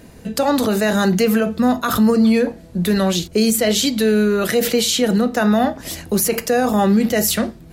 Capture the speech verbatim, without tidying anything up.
tendre vers un développement harmonieux de Nangis. Et il s'agit de réfléchir notamment au secteur en mutation,